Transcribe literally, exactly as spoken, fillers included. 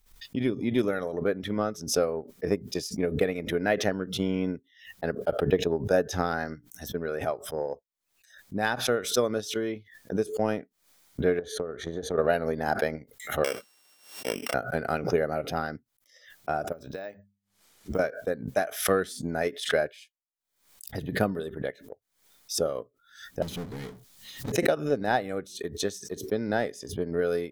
You do you do learn a little bit in two months, and so I think just you know getting into a nighttime routine and a, a predictable bedtime has been really helpful. Naps are still a mystery at this point. They're just sort of she's just sort of randomly napping for an unclear amount of time uh, throughout the day, but that that first night stretch has become really predictable. So that's been great. I think other than that, you know, it's it just it's been nice. It's been really